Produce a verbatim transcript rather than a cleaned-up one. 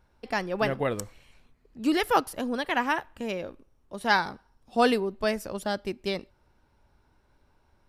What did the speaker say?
caño. Bueno, de acuerdo. Julia Fox es una caraja que, o sea, Hollywood, pues, o sea, tiene...